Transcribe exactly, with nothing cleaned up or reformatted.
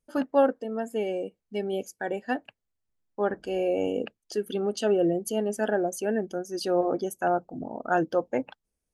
Fui por temas de de mi expareja, porque sufrí mucha violencia en esa relación, entonces yo ya estaba como al tope.